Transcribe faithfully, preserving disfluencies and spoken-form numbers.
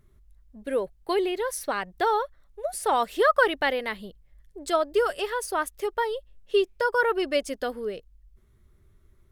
ବ୍ରୋକୋଲିର ସ୍ୱାଦ ମୁଁ ସହ୍ୟ କରିପାରେ ନାହିଁ, ଯଦିଓ ଏହା ସ୍ୱାସ୍ଥ୍ୟ ପାଇଁ ହିତକର ବିବେଚିତ ହୁଏ।